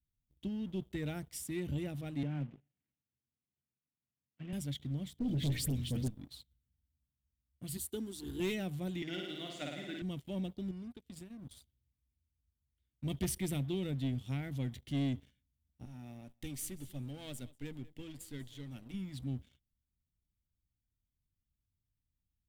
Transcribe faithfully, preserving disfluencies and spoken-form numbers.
Tudo terá que ser reavaliado. Aliás, acho que nós todos estamos fazendo isso. Nós estamos reavaliando nossa vida de uma forma como nunca fizemos. Uma pesquisadora de Harvard que ah, tem sido famosa, prêmio Pulitzer de jornalismo,